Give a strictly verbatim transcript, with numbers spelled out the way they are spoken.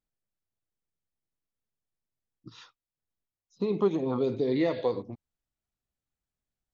Sim, pois, em teoria pode.